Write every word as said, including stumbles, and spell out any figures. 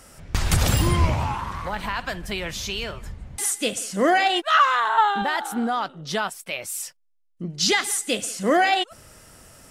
What happened to your shield? Justice, Rain! That's not justice. Justice, Rain!